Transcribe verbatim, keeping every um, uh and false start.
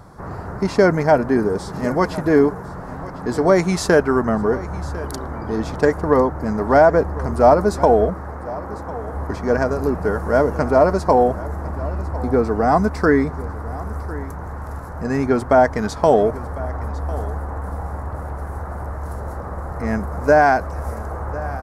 He showed me how to do this, and what you do is the way he said to remember it is you take the rope and the rabbit comes out of his hole. Of course, you got to have that loop there. Rabbit comes out of his hole. He goes around the tree, and then he goes back in his hole. And that